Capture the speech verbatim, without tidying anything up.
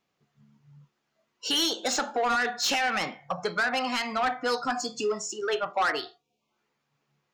He is a former chairman of the Birmingham Northfield constituency Labour Party.